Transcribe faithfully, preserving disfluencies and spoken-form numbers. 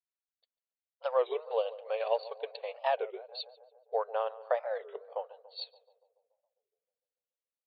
The Ragout blend may also contain additives or non-primary components.